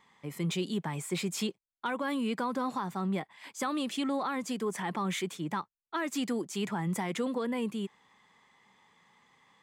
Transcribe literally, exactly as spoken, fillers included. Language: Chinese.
百分之一百四十七。而关于高端化方面，小米披露二季度财报时提到，二季度集团在中国内地